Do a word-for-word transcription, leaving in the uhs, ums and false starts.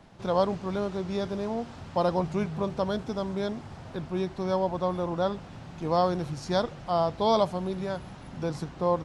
Trabar un problema que hoy día tenemos para construir prontamente también el proyecto de agua potable rural que va a beneficiar a toda la familia del sector.